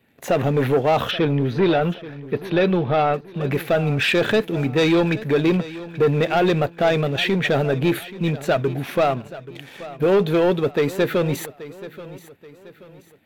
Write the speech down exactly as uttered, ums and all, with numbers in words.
צו המבורך של ניו זילנד, אצלנו המגפה נמשכת ומדי יום מתגלים בין מאה ל-מאתיים אנשים שהנגיף נמצא בגופם. ועוד ועוד בתי ספר ניסו